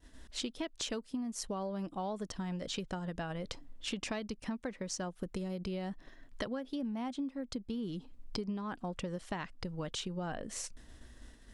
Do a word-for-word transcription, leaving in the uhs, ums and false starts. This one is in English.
She kept choking and swallowing all the time that she thought about it. She tried to comfort herself with the idea that what he imagined her to be did not alter the fact of what she was.